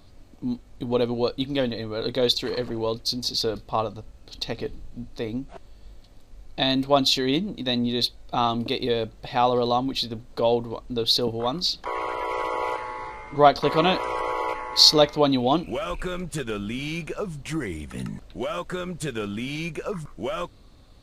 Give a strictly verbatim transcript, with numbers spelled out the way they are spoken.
whatever world. You can go into any world. It goes through every world since it's a part of the Tekkit thing. And once you're in, then you just um, get your Howler alarm, which is the gold, the silver ones. Right click on it, select the one you want. Welcome to the League of Draven. Welcome to the League of well.